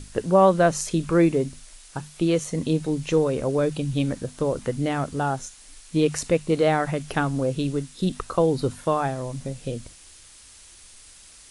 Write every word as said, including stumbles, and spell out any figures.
But while thus he brooded, a fierce and evil joy awoke in him at the thought that now at last the expected hour had come where he would heap coals of fire on her head.